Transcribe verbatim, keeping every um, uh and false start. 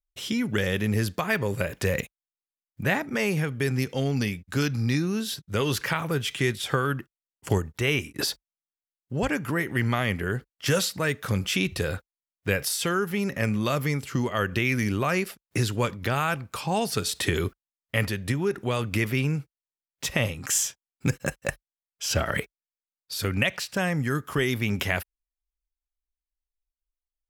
he read in his Bible that day. That may have been the only good news those college kids heard for days. What a great reminder, just like Conchita, that serving and loving through our daily life is what God calls us to, and to do it while giving thanks. Sorry. So next time you're craving caffeine,